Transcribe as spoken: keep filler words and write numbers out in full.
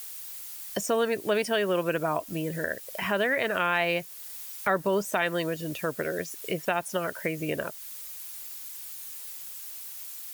So let me let me tell you a little bit about me and her. Heather and I are both sign language interpreters, if that's not crazy enough.